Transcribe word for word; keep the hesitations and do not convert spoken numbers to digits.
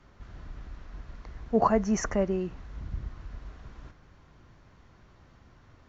уходи скорей